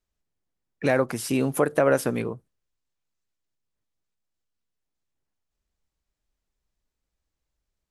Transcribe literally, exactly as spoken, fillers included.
Claro que sí, un fuerte abrazo, amigo.